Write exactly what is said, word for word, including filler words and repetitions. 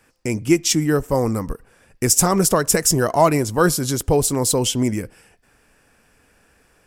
and get you your phone number. It's time to start texting your audience versus just posting on social media.